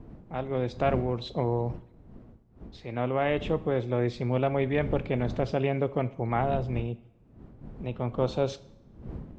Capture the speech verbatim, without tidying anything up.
algo de Star Wars, o si no lo ha hecho, pues lo disimula muy bien porque no está saliendo con fumadas ni, ni con cosas